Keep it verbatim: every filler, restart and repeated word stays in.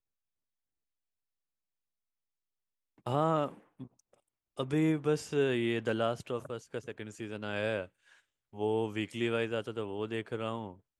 हाँ, अभी बस ये द लास्ट ऑफ अस का सेकंड सीजन आया है। वो वीकली वाइज आता तो वो देख रहा हूँ।